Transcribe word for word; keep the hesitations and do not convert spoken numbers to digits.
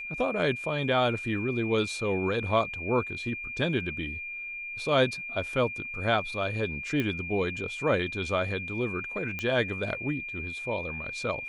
I thought I'd find out if he really was so red-hot to work as he pretended to be. Besides, I felt that perhaps I hadn't treated the boy just right, as I had delivered quite a jag of that wheat to his father myself.